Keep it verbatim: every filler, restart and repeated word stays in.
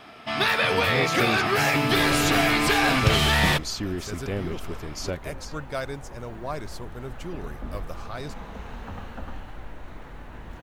Seriously damaged within seconds. Expert guidance and a wide assortment of jewelry of the highest